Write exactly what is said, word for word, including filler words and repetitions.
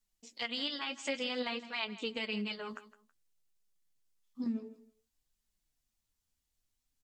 Real life से real life में entry करेंगे लोग। हम्म।